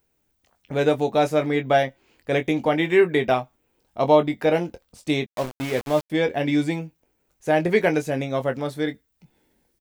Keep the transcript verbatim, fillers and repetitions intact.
Weather forecasts are made by collecting quantitative data about the current state of the atmosphere and using scientific understanding of atmospheric